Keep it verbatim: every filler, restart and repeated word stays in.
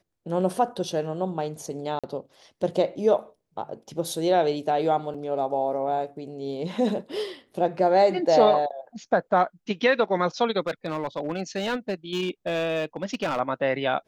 Non ho fatto, cioè non ho mai insegnato, perché io ah, ti posso dire la verità, io amo il mio lavoro, eh, quindi francamente Penso, aspetta, ti chiedo come al solito perché non lo so, un insegnante di, eh, come si chiama la materia?